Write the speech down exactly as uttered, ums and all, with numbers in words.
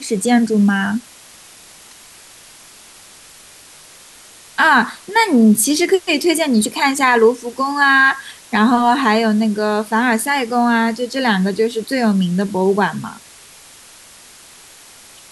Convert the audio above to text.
史建筑吗？啊，那你其实可以推荐你去看一下卢浮宫啊，然后还有那个凡尔赛宫啊，就这两个就是最有名的博物馆嘛。